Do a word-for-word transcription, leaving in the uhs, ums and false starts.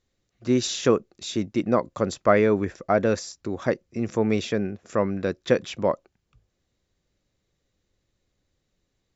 this showed she did not conspire with others to hide information from the church board